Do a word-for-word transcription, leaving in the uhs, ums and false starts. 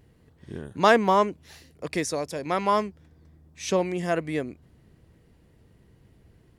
Yeah. My mom, okay, so I'll tell you. My mom showed me how to be a